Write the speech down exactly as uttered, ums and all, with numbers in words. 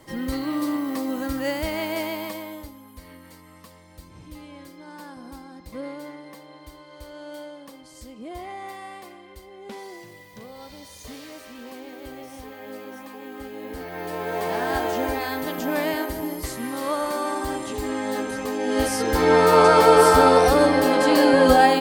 moving. Hear my heart burst again, for this is the end. I've dreamt and dreamt this more, dreamt this more.